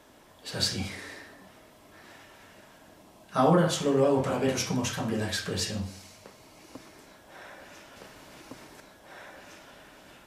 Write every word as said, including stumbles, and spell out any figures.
Es así. Ahora solo lo hago para veros cómo os cambia la expresión.